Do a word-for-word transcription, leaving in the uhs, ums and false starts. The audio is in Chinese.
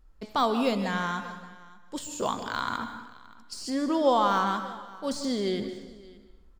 抱怨啊、不爽啊、失落啊，或是